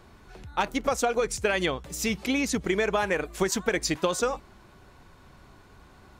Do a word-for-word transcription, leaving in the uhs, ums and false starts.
Aquí pasó algo extraño. Si Klee, su primer banner, fue súper exitoso,